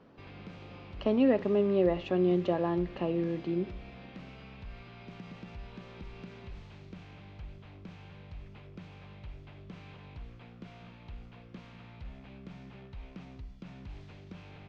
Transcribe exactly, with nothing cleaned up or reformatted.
Can you recommend me a restaurant near Jalan Khairuddin?